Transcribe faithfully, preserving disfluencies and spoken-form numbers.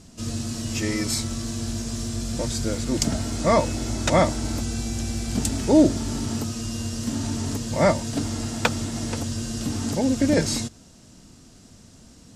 Jeez. What's this? Ooh. Oh, wow. Ooh. Wow. Oh, look at this.